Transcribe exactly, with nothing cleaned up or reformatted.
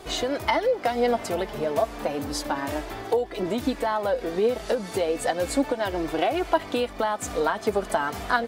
En kan je natuurlijk heel wat tijd besparen. Ook digitale weerupdates en het zoeken naar een vrije parkeerplaats laat je voortaan aan